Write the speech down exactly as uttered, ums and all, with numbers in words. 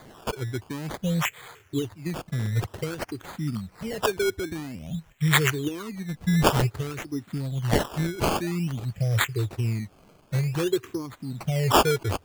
of the fastballs with this time with plastic sheeting. He's as large as a piece as you possibly can with as few seams as you possibly can, and dirt across the entire surface.